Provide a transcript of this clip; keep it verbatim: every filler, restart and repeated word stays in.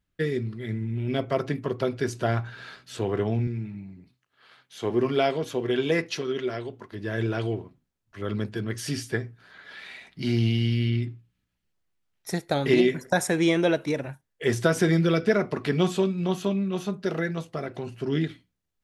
En, en una parte importante está sobre un, sobre un lago, sobre el lecho de un lago, porque ya el lago realmente no existe. Y Se está hundiendo, eh, está cediendo la tierra. está cediendo la tierra, porque no son, no son, no son terrenos para construir.